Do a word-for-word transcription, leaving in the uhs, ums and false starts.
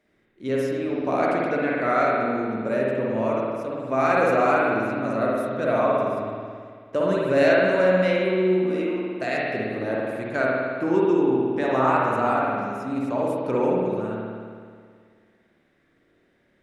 E assim, o pátio aqui da minha casa, do, do prédio que eu moro, são várias árvores, assim, umas árvores super altas, assim. Então no inverno é meio, meio tétrico, né? Porque fica tudo pelado as árvores, assim, só os troncos, né?